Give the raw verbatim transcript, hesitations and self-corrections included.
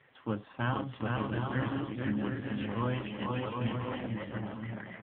'Twas found, found, and destroyed, destroyed, destroyed.